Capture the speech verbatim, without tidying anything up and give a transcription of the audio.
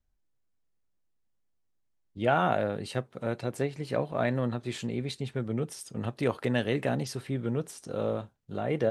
Ja, äh, ich habe äh, tatsächlich auch eine und habe die schon ewig nicht mehr benutzt und habe die auch generell gar nicht so viel benutzt, äh, leider.